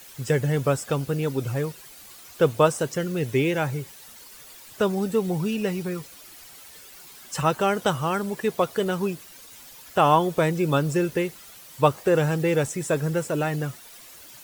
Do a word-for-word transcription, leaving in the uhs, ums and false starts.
जॾहिं बस कंपनीअ ॿुधायो त बस अचण में देरि आहे, त मुंहिंजो मुंहुं ई लही वियो, छाकाणि त हाणि मूंखे पक न हुई त आउं पंहिंजी मंज़िल ते वक़्तु रहंदे रसी सघंदसि अलाइ न।